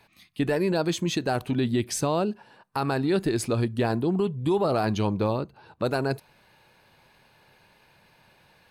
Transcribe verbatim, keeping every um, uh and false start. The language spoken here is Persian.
که در این روش میشه در طول یک سال عملیات اصلاح گندم رو دو بار انجام داد و در نتیجه